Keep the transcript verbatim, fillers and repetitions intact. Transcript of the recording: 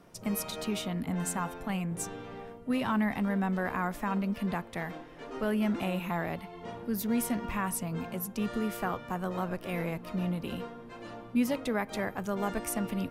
institution in the South Plains, we honor and remember our founding conductor, William A. Harrod, whose recent passing is deeply felt by the Lubbock area community. Music director of the Lubbock Symphony